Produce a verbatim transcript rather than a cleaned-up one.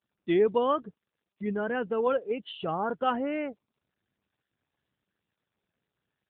ते बघ, किनाऱ्याजवळ एक शार्क आहे.